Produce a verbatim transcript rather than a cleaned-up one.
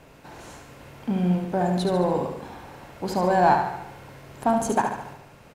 嗯，不然就无所谓了，放弃吧。